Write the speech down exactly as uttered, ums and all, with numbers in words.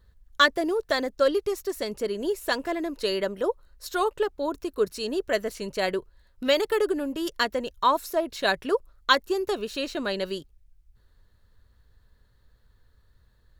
అతను తన తొలి టెస్ట్ సెంచరీని సంకలనం చేయడంలో స్ట్రోక్ల పూర్తి కుర్చీని ప్రదర్శించాడు, వెనుకడుగు నుండి అతని ఆఫ్ సైడ్ షాట్లు అత్యంత విశేషమైనవి.